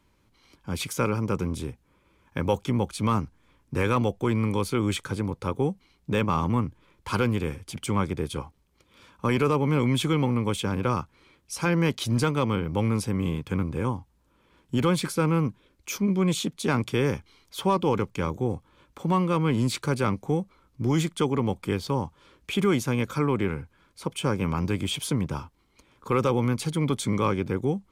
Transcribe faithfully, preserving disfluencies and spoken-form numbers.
식사를 한다든지 먹긴 먹지만 내가 먹고 있는 것을 의식하지 못하고 내 마음은 다른 일에 집중하게 되죠. 이러다 보면 음식을 먹는 것이 아니라 삶의 긴장감을 먹는 셈이 되는데요. 이런 식사는 충분히 씹지 않게 소화도 어렵게 하고 포만감을 인식하지 않고 무의식적으로 먹게 해서 필요 이상의 칼로리를 섭취하게 만들기 쉽습니다. 그러다 보면 체중도 증가하게 되고